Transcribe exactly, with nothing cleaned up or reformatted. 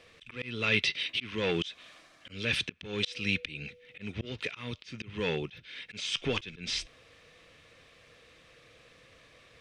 grey light he rose and left the boy sleeping and walked out to the road and squatted and st-